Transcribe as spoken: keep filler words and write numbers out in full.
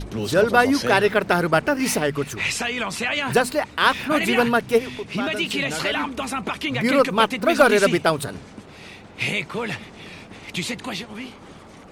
जलवायु कार्यकर्ताहरूबाट रिसाएको छु जसले आफ्नो जीवनमा केही विरोध मात्र गरेर बिताउँछन्।